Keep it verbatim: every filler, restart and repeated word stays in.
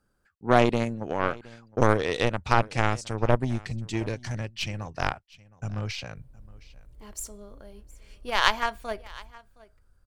writing or or in a podcast or whatever you can do to kind of channel that emotion. Absolutely. Yeah, I have like